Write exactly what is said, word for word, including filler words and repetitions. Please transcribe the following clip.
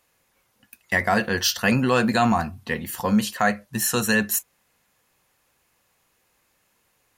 Er galt als strenggläubiger Mann, der die Frömmigkeit bis zur Selbst